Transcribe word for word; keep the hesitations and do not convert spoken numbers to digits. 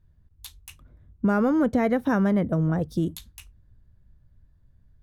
Mamanmu ta dafa mana ɗanwake.